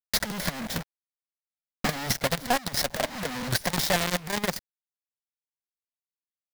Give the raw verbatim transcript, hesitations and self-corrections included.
scarafaggi. Gli scarafaggi, sapendo, strisciano nel buio